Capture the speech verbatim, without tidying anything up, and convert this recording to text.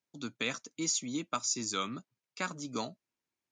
de pertes essuyées par ses hommes, Cardigan